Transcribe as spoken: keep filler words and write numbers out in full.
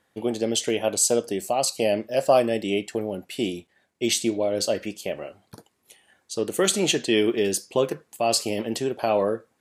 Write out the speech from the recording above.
I'm going to demonstrate how to set up the Foscam F I nine eight two one P H D wireless I P camera. So the first thing you should do is plug the Foscam into the power